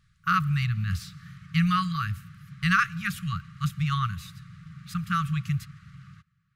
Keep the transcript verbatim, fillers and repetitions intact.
I've made a mess in my life. And I guess what? Let's be honest. Sometimes we can